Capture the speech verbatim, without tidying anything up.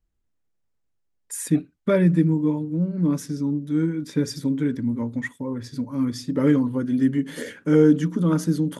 C'est pas les Démogorgons dans la saison deux. C'est la saison deux les Démogorgons, je crois. Ouais, saison un aussi. Bah oui, on le voit dès le début. Euh, du coup, dans la saison